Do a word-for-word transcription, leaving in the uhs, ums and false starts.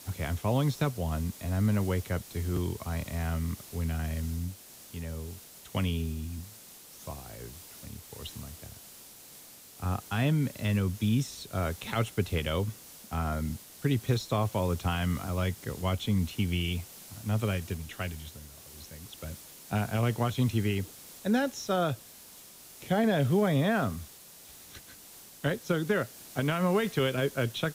okay, I'm following step one, and I'm going to wake up to who I am when I'm, you know, twenty-five, twenty-four, something like that. Uh, I'm an obese uh, couch potato, um, pretty pissed off all the time. I like watching T V. Not that I didn't try to do something about all these things, but uh, I like watching T V. And that's uh, kind of who I am. Right? So there, I know I'm awake to it. I, I checked